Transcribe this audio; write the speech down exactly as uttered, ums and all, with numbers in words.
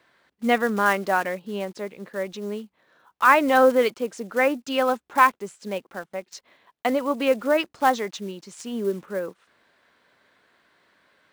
"Never mind, daughter," he answered encouragingly. "I know that it takes a great deal of practice to make perfect, and it will be a great pleasure to me to see you improve."